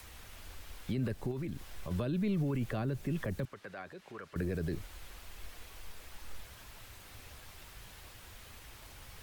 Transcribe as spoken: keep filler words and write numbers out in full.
இந்த கோவில் வல்வில் ஓரி காலத்தில் கட்டப்பட்டதாக கூறப்படுகிறது.